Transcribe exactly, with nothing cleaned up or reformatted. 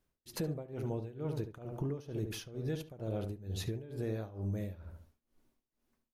Existen varios modelos de cálculos elipsoides para las dimensiones de Haumea.